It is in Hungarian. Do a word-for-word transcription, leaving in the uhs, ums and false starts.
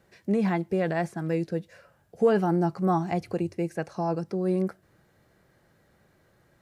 Néhány példa eszembe jut, hogy hol vannak ma egykor itt végzett hallgatóink.